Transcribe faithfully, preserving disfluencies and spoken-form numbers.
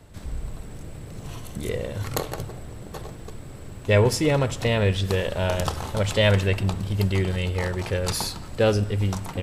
Yeah. Yeah, we'll see how much damage that uh, how much damage they can he can do to me here, because doesn't if he